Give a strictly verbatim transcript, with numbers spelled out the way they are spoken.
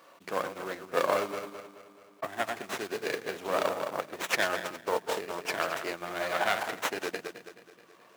got in the ring, but I, I have considered it as well, like this charity boxing or charity M M A, I have considered it.